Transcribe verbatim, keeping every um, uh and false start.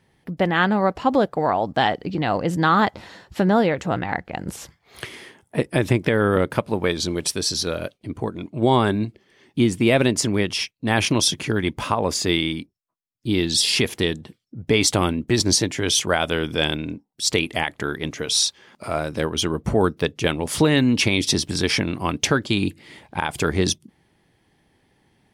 Banana Republic world that, you know, is not familiar to Americans? I, I think there are a couple of ways in which this is uh, important. One is the evidence in which national security policy is shifted based on business interests rather than state actor interests. Uh, there was a report that General Flynn changed his position on Turkey after his